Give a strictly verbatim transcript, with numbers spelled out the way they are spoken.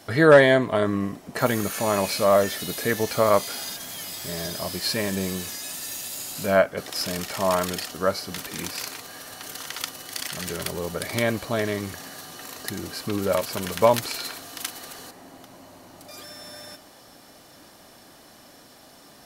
Here I am, I'm cutting the final size for the tabletop, and I'll be sanding that at the same time as the rest of the piece. I'm doing a little bit of hand planing to smooth out some of the bumps.